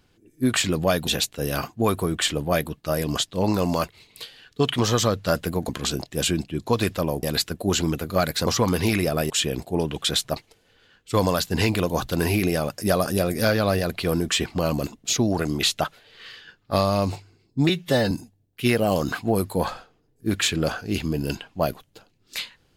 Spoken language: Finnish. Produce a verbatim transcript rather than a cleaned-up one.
yksilövaikutuksesta ja voiko yksilö vaikuttaa ilmasto-ongelmaan. Tutkimus osoittaa, että koko prosenttia syntyy kotitaloudesta kuusikymmentäkahdeksan Suomen hiilijalanjälkien kulutuksesta. Suomalaisten henkilökohtainen hiilijalanjälki on yksi maailman suurimmista. Uh, miten, Kiira, on? Voiko yksilö, ihminen vaikuttaa?